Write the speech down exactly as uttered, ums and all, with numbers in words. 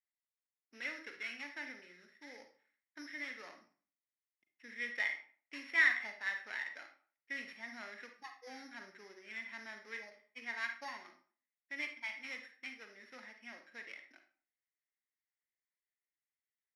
没有酒店，应该算是民宿，他们是那种就是在地下开发出来的，就以前可能是矿工他们住的，因为他们不是在地下挖矿嘛，就那台那个那个民宿还挺有特点的。